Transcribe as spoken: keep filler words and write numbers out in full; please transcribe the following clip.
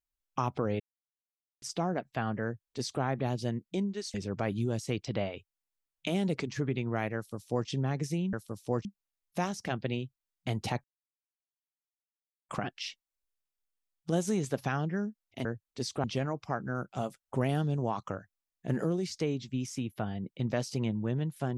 operate. Startup founder described as an industry by U S A Today and a contributing writer for Fortune magazine or for Fortune, Fast Company, and TechCrunch. Leslie is the founder and described general partner of Graham and Walker, an early stage V C fund investing in women fund